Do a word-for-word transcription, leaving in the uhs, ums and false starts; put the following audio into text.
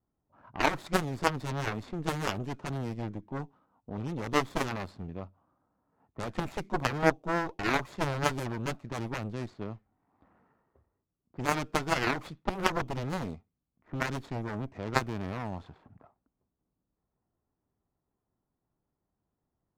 아홉 시간 이상 자면 심장이 안 좋다는 얘기를 듣고 오늘은 여덟 시에 일어났습니다. 대충 씻고 밥 먹고 아홉 시 영화 정도만 기다리고 앉아있어요. 기다렸다가 아홉 시 땡 하고 들으니 주말의 즐거움이 배가 되네요. 하셨습니다.